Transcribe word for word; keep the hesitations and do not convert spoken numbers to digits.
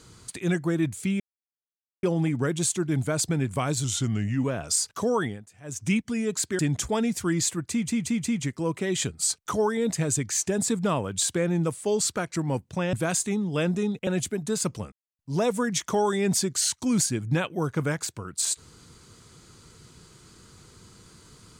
Integrated fee only registered investment advisors in the U S Corient has deeply experienced in twenty-three strategic locations. Corient has extensive knowledge spanning the full spectrum of plan investing, lending, and management discipline. Leverage Corient's exclusive network of experts.